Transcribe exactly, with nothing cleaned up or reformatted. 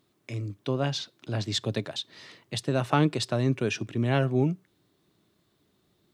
en todas las discotecas. Este Da Funk está dentro de su primer álbum